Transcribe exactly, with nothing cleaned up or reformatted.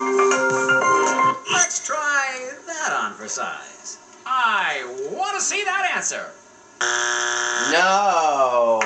Let's try that on for size. I want to see that answer. No.